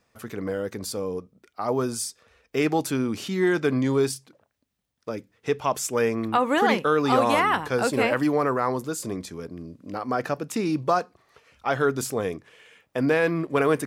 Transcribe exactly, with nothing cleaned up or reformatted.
African American, so I was able to hear the newest like hip hop slang oh, really? pretty early oh, on because yeah. okay. you know everyone around was listening to it, and not my cup of tea, but I heard the slang. And then when I went to